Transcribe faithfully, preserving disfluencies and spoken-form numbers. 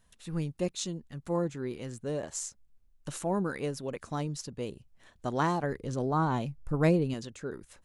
between fiction and forgery is this. The former is what it claims to be. The latter is a lie parading as a truth.